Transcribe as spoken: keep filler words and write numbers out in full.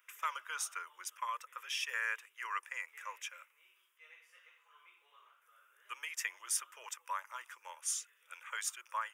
Famagusta was part of a shared European culture. The meeting was supported by ICOMOS and hosted by